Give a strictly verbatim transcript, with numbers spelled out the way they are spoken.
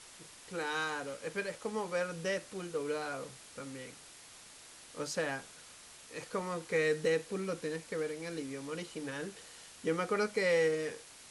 Claro, eh, pero es como ver Deadpool doblado también. O sea, es como que Deadpool lo tienes que ver en el idioma original. Yo me acuerdo que